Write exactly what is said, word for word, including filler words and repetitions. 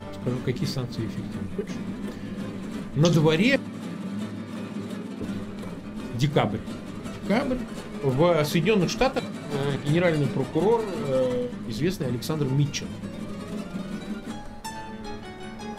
Скажу, какие санкции эффективны. Хочешь? На дворе декабрь. Декабрь. В Соединенных Штатах э, генеральный прокурор, э, известный Александр Митчелл.